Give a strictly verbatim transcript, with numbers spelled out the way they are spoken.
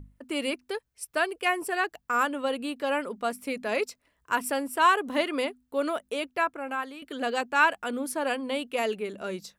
अतिरिक्त, स्तन कैंसरक आन वर्गीकरण उपस्थित अछि आ संसार भरिमे कोनो एकटा प्रणालीक लगातार अनुसरण नहि कयल गेल अछि।